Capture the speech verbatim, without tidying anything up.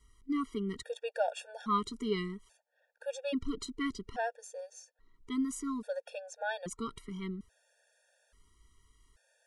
Nothing that could be got from the heart of the earth could have been put to better purposes than the silver the king's miners got for him.